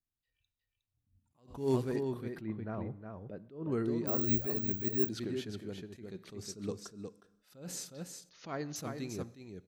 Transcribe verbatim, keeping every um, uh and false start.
I'll go over it quickly now, but don't worry, I'll leave it in the video description if you want to take a closer look. First, find something